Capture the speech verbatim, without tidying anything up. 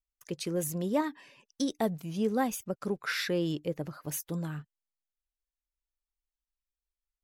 вскочила змея и обвилась вокруг шеи этого хвостуна.